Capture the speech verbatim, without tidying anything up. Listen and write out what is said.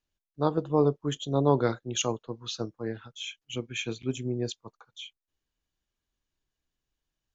Nawet wolę pójść na nogach, niż autobusem pojechać, żeby się z ludźmi nie spotkać.